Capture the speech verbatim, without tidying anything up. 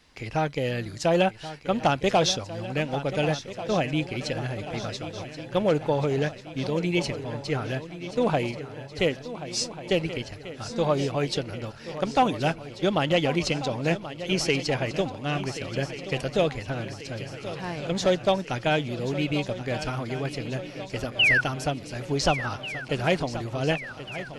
其他嘅療劑啦，咁但係比較常用咧，我覺得咧都係呢幾隻咧係比較常用。咁我哋過去咧遇到呢啲情況之下咧，都係即係即係呢幾隻啊都可以可以進行到。咁當然啦，如果萬一有啲症狀咧，呢四隻係都唔啱嘅時候咧，其實都有其他嘅療劑。係。咁所以當大家遇到呢啲咁嘅產後抑鬱症咧，其實唔使擔心，唔使灰心嚇。其實喺同療法咧。